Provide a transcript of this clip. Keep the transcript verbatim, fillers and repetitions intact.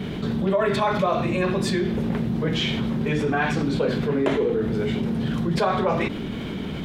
We've already talked about the amplitude, which is the maximum displacement from the equilibrium position. We've talked about the